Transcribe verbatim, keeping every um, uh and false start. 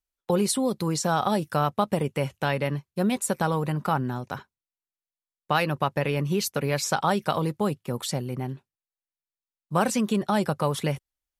Oli suotuisaa aikaa paperitehtaiden ja metsätalouden kannalta. Painopaperien historiassa aika oli poikkeuksellinen. Varsinkin aikakauslehti